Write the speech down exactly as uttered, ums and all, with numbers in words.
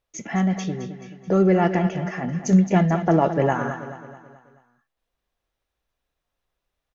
สิบห้า นาที โดยเวลาการแข่งขันจะมีการนับตลอดเวลา